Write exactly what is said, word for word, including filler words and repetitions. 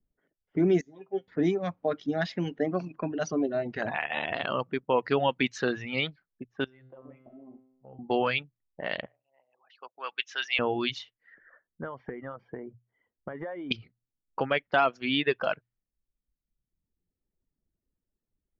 Filmezinho com frio, uma pipoquinha, eu acho que não tem como- combinação melhor, hein, cara. É, uma pipoca e uma pizzazinha, hein? Pizzazinha também. Boa, hein? É, eu acho que vou comer uma pizzazinha hoje. Não sei, não sei. Mas e aí? Como é que tá a vida, cara?